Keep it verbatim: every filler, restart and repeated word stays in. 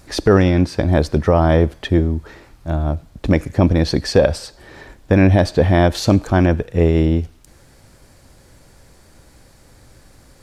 experience and has the drive to, uh, to make the company a success, then it has to have some kind of a